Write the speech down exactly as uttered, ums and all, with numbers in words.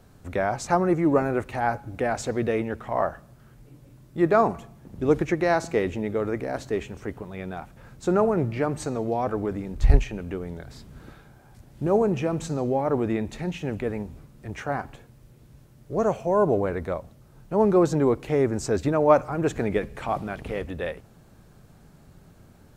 Gas. How many of you run out of gas every day in your car? You don't. You look at your gas gauge and you go to the gas station frequently enough. So no one jumps in the water with the intention of doing this. No one jumps in the water with the intention of getting entrapped. What a horrible way to go. No one goes into a cave and says, you know what, I'm just going to get caught in that cave today.